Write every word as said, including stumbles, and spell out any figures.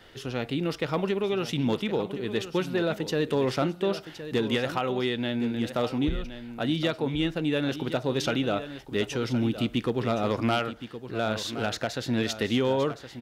O sea, aquí nos quejamos, yo creo que sin motivo. Después de la fecha de Todos los Santos, del día de Halloween en, en Estados Unidos, allí ya comienzan y dan el escopetazo de salida. De hecho, es muy típico pues adornar las, las casas en el exterior